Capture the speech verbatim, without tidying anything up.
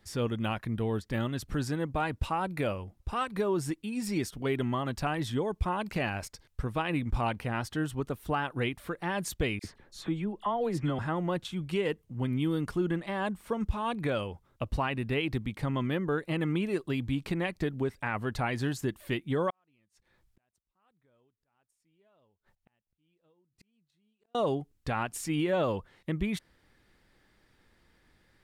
So the Knocking Doors Down is presented by Podgo. Podgo is the easiest way to monetize your podcast, providing podcasters with a flat rate for ad space, so you always know how much you get when you include an ad from Podgo. Apply today to become a member and immediately be connected with advertisers that fit your audience. That's podgo dot co at P O D G O dot co. And be